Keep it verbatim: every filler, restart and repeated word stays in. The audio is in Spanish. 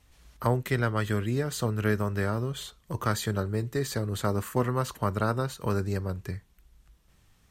Aunque la mayoría son redondeados, ocasionalmente se han usado formas cuadradas o de diamante.